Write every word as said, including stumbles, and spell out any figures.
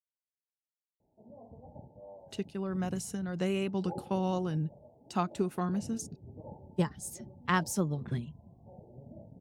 Particular medicine, are they able to call and talk to a pharmacist? Yes, absolutely.